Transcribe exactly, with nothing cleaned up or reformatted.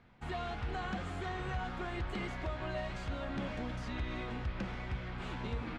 От нас зовет пройтись по Млечному пути.